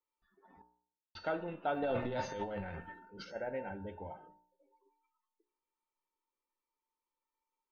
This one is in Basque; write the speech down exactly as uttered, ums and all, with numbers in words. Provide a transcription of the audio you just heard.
Euskaldun talde handia zegoenan, euskararen aldekoa.